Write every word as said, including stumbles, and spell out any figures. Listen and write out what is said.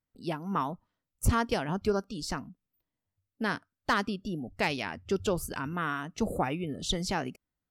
羊毛擦掉，然后丢到地上。那大地地母盖亚就咒死阿嬷，就怀孕了，生下了一个